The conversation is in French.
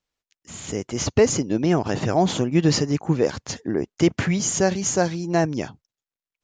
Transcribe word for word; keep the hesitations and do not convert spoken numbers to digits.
Cette espèce est nommée en référence au lieu de sa découverte, le tepuy Sarisariñama.